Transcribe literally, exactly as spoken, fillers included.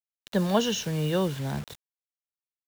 ты можешь у нее узнать